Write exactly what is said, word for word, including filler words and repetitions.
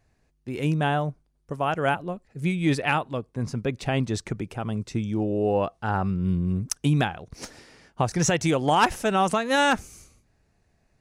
the email provider, Outlook. If you use Outlook, then some big changes could be coming to your um, email. I was going to say to your life, and I was like, nah,